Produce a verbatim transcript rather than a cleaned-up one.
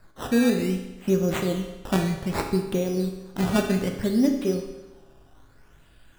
Surely he was in Tom Pesky Daily and hadn't a pin the deal.